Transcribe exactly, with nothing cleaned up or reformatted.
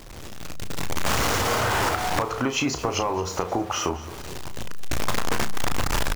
Подключись, пожалуйста, к уксу.